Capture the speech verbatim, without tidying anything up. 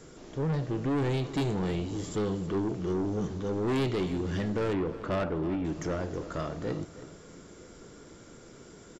Don't have to do anything. So the, the, the way that you handle your car, the way you drive your car, that